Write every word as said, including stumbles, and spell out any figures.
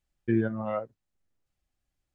यार